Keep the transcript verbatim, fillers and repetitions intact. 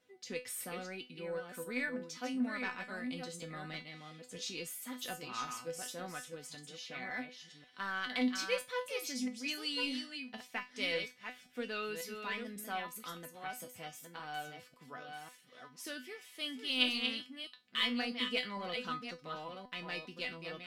to accelerate your career. I'm going to tell you more about her in just a moment, but she is such a boss with so much wisdom to share. Uh, and today's podcast is really effective for those who find themselves on the precipice of growth. So if you're thinking, I might be getting a little comfortable, I might be getting a little